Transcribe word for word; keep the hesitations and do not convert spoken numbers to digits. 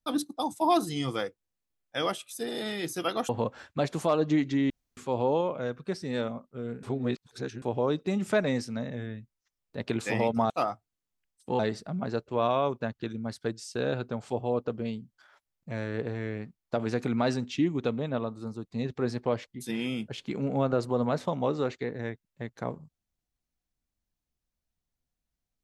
Tava escutando um forrozinho, velho. Eu acho que você você vai gostar. Forró. Mas tu fala de, de forró, é, porque assim, é, é, foi um mês que seja forró e tem diferença, né? É, tem aquele Tem, forró então mais, tá. mais, a mais atual, tem aquele mais pé de serra, tem um forró também, é, é, talvez aquele mais antigo também, né? Lá dos anos oitenta, por exemplo, eu acho que, Sim. acho que um- uma das bandas mais famosas, eu acho que é, é, é Cal-